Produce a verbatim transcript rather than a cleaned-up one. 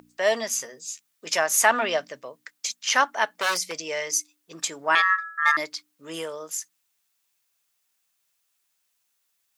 bonuses, which are a summary of the book, to chop up those videos into one-minute reels.